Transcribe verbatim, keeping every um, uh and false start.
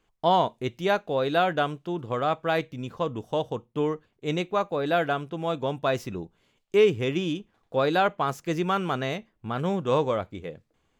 অঁ এতিয়া কয়লাৰ দামটো ধৰা প্ৰায় তিনিশ দুশ সত্তৰ এনেকুৱা কয়লাৰ দামটো মই গম পাইছিলোঁ এই হেৰি কয়লাৰ পাঁচ কেজিমান মানে মানুহ দহগৰাকীহে